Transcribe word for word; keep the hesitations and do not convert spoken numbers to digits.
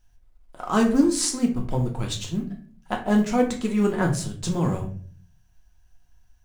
I will sleep upon the question, and try to give you an answer tomorrow.